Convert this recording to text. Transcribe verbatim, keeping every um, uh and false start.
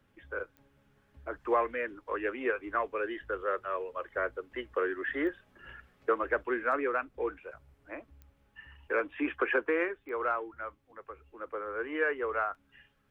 Actualment, o hi havia dinou paradistes en el mercat antic, per dir-ho així, i al mercat provisional hi haurà onze. Eh? Hi haurà sis peixaters, hi haurà una, una, una panaderia, hi haurà